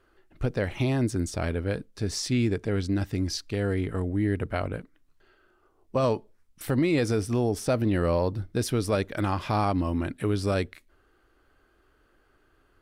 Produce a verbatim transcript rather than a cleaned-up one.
and put their hands inside of it to see that there was nothing scary or weird about it. Well, for me as a little seven-year-old, this was like an aha moment. It was like,